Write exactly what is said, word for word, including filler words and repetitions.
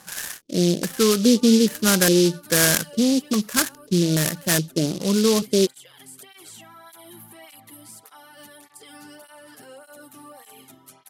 Eh, så du som lyssnar där ute, ta kontakt med Kärlsing och låt dig